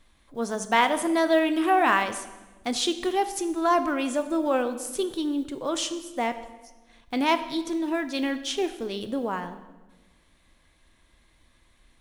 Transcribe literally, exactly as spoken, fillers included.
was as bad as another in her eyes, and she could have seen the libraries of the world sinking into ocean's depths, and have eaten her dinner cheerfully the while.